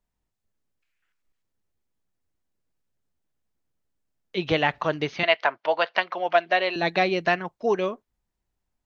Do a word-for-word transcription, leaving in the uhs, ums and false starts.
Y que las condiciones tampoco están como para andar en la calle tan oscuro.